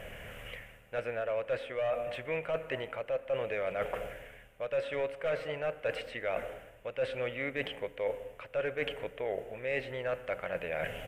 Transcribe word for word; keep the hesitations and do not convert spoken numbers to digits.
なぜなら私は自分勝手に語ったのではなく、私をお使わしになった父が私の言うべきこと、語るべきことをお命じになったからである。